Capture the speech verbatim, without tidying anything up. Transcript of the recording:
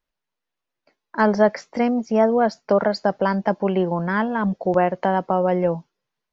Als extrems hi ha dues torres de planta poligonal amb coberta de pavelló.